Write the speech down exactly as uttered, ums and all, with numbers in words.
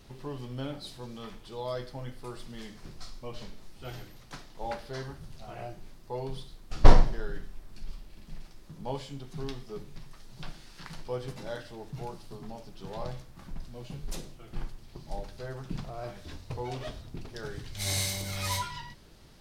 Approve the minutes from the July twenty-first meeting. Motion. Second. All in favor? Aye. Opposed? Carried. Motion to approve the budget and actual reports for the month of July. Motion. Second. All in favor? Aye. Opposed? Carried.